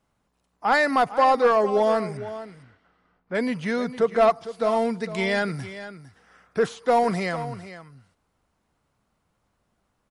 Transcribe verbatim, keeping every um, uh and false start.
I and my Father are one. Then the Jew took up stones again to stone him.